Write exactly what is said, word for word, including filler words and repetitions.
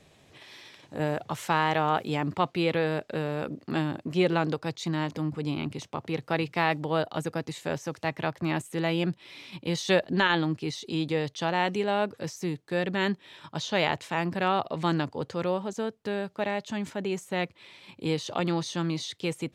A fára ilyen papír ö, ö, girlandokat csináltunk, ugye ilyen kis papírkarikákból, azokat is fel szokták rakni a szüleim, és nálunk is így családilag, szűk körben a saját fánkra vannak otthonról hozott karácsonyfadíszek, és anyósom is készít